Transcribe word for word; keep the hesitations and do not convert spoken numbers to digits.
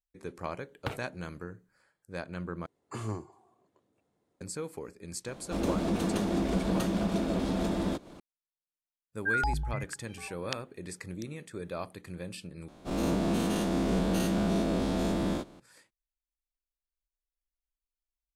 the product of that number, that number might, and so forth in steps of one until we reach one. The way these products tend to show up, it is convenient to adopt a convention in